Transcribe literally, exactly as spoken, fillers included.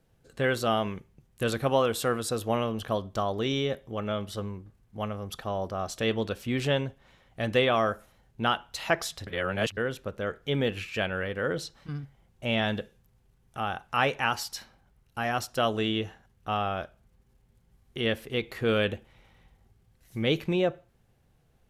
There's um there's a couple other services. One of them is called DALL-E. One of them one of them's called uh, Stable Diffusion, and they are not text generators, but they're image generators. Mm. And uh, I asked I asked DALL-E uh, if it could make me a